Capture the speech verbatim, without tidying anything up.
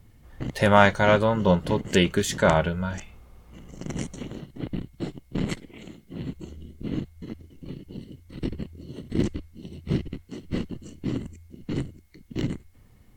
手前からどんどん取っていくしかあるまい。